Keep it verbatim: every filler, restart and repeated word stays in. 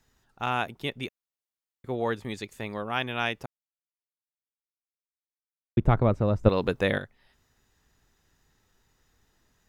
uh, get the awards music thing where Ryan and I talk, we talk about Celeste a little bit there.